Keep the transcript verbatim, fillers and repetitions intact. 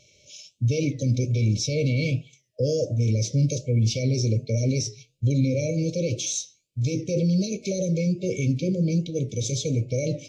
del, del C N E o de las juntas provinciales electorales vulneraron los derechos. Determinar claramente en qué momento del proceso electoral